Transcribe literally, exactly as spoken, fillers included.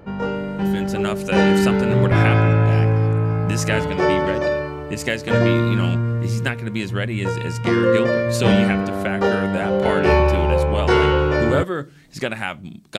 Confidence enough that if something were to happen, that this guy's going to be ready. This guy's going to be, you know, he's not going to be as ready as, as Garrett Gilbert. So you have to factor that part into it as well. Like, whoever is going to have